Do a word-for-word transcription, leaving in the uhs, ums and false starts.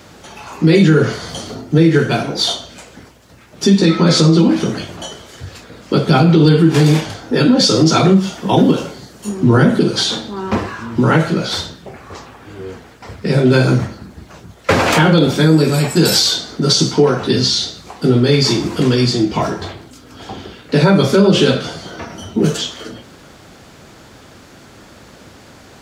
major, major battles to take my sons away from me. But God delivered me and my sons out of all of it. Miraculous. Wow. Miraculous. And uh, having a family like this, the support is an amazing, amazing part. To have a fellowship, which